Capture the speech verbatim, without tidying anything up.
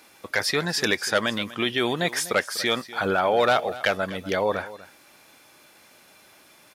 En ocasiones el examen incluye una extracción a la hora o cada media hora.